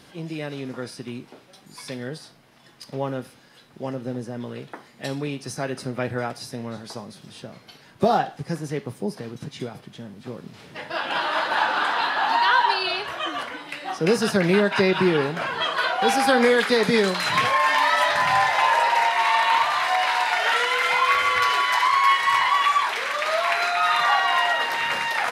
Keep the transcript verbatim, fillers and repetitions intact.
Indiana University singers. One of, one of them is Emily. And we decided to invite her out to sing one of her songs from the show. But because it's April Fool's Day, we put you after Jeremy Jordan. You got me. So this is her New York debut. This is her New York debut.